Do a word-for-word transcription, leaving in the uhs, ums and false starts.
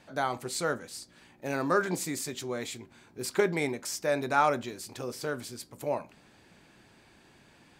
down for service. In an emergency situation, this could mean extended outages until the service is performed.